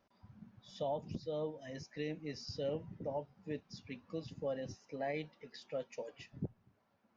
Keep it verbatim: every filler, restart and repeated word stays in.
Soft serve ice cream is served topped with sprinkles for a slight extra charge.